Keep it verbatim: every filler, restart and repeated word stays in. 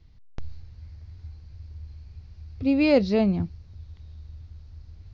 привет женя